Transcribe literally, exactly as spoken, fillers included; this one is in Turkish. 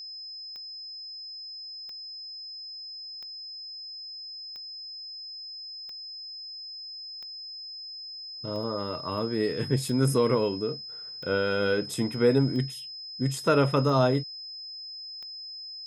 Aa, abi şimdi zor oldu. Ee, çünkü benim üç üç tarafa da ait